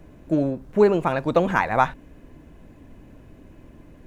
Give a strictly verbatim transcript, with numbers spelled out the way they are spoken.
กูพูดให้มึงฟังแล้วกูต้องหายแล้วปะ